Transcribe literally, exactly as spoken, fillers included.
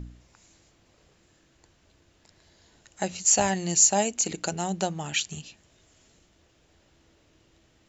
официальный сайт телеканал домашний